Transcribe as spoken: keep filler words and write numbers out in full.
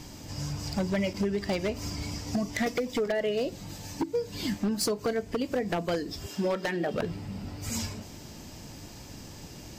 husband actually भी खाइबे मुठाटे चूड़ा रे हम सोकर रखली पूरा डबल मोर देन डबल